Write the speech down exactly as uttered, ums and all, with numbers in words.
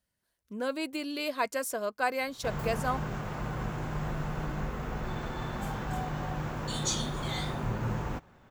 नवी दिल्ली हाच्या सहकार्यान शक्य जावंक